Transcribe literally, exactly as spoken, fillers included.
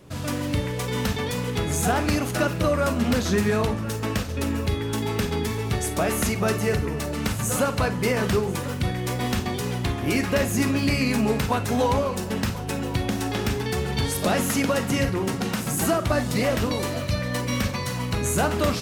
За мир, в котором мы живем. Спасибо деду за победу, и до земли ему поклон. Спасибо деду за победу, за то, что